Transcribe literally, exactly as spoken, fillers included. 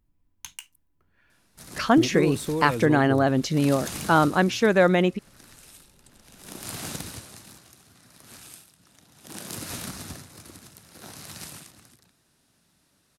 country after nine eleven to New York. Um, I'm sure there are many people.